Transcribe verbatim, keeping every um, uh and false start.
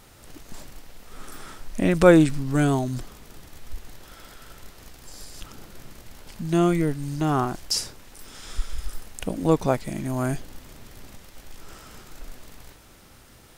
Anybody's realm. No, you're not. Don't look like it anyway.